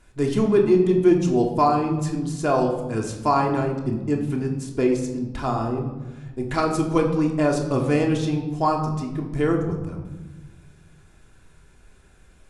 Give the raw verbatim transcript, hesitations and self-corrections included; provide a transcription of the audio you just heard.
The human individual finds himself as finite in infinite space and time, and consequently as a vanishing quantity compared with them.